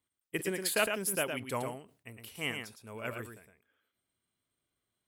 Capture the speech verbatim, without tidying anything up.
It's an acceptance that we don't and can't know everything.